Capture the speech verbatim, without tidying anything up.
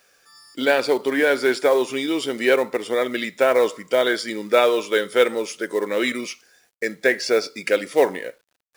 Las autoridades de Estados Unidos enviaron personal militar a hospitales inundados de enfermos de coronavirus en Texas y California.